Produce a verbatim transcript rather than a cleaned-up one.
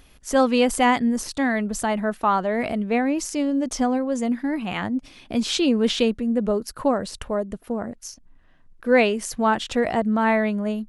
Sylvia sat in the stern beside her father, and very soon the tiller was in her hand, and she was shaping the boat's course toward the forts. Grace watched her admiringly.